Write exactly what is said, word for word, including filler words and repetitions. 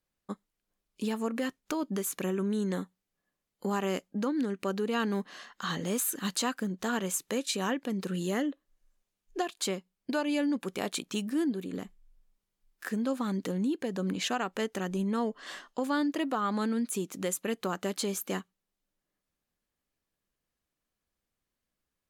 Ea vorbea tot despre lumină. Oare domnul Pădureanu a ales acea cântare special pentru el? Dar ce? Doar el nu putea citi gândurile. Când o va întâlni pe domnișoara Petra din nou, o va întreba amănunțit despre toate acestea.